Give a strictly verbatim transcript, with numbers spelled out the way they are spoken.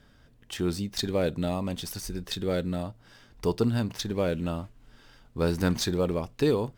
Chelsea tři dva jedna, Manchester City tři dva jedna, Tottenham tři dva jedna, West Ham tři dva dva, tyjo.